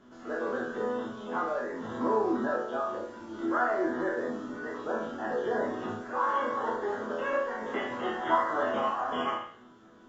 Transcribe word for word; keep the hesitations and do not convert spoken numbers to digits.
Little biscuits, covered in smooth milk chocolate. Fry's Biscuits, six cents and a shilling. Fry's Biscuits, biscuits chocolate bar.